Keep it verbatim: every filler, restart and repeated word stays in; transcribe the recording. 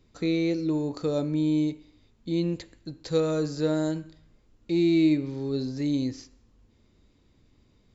khi lu khờ mi intelligent evils